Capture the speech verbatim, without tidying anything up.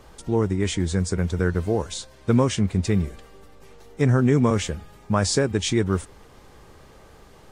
explore the issues incident to their divorce. The motion continued. In her new motion, Mai said that she had referred